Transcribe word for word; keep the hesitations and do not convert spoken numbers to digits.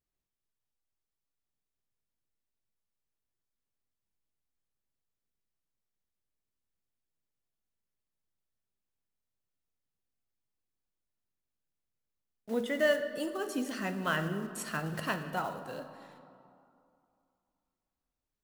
我觉得樱花其实还蛮常看到的。